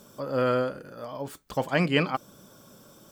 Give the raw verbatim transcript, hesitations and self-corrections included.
äh, auf, drauf eingehen.